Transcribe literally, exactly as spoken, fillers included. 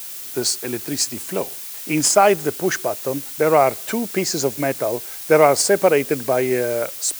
this electricity flow. Inside the push button, there are two pieces of metal that are separated by a